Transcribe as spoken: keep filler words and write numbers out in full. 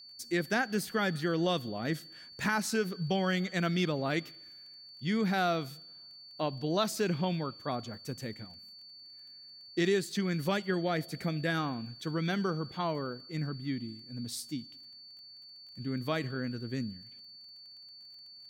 If that describes your love life, passive, boring, and amoeba-like, you have a blessed homework project to take home. It is to invite your wife to come down, to remember her power in her beauty and the mystique, and to invite her into the vineyard.